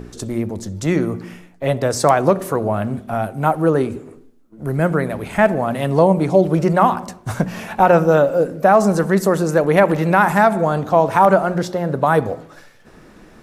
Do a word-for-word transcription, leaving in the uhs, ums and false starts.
to be able to do. And uh, so I looked for one, uh, not really remembering that we had one, and lo and behold, we did not. Out of the uh, thousands of resources that we have, we did not have one called How to Understand the Bible.